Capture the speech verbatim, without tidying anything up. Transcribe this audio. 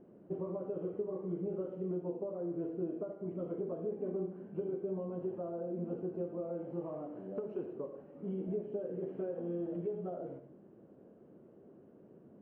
Informacja, że w tym roku już nie zaczniemy, bo pora już jest tak późno, że chyba nie chciałbym, żeby w tym momencie ta inwestycja była realizowana. To wszystko. I jeszcze, jeszcze jedna